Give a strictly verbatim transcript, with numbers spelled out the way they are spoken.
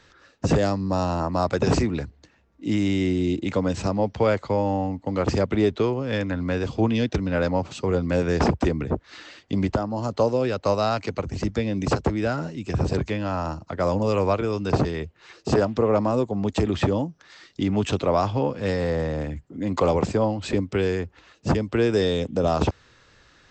sean más, más apetecibles. Y, y comenzamos pues con, con García Prieto en el mes de junio y terminaremos sobre el mes de septiembre. Invitamos a todos y a todas que participen en dicha actividad y que se acerquen a, a cada uno de los barrios donde se, se han programado con mucha ilusión y mucho trabajo, eh, en colaboración siempre, siempre de, de la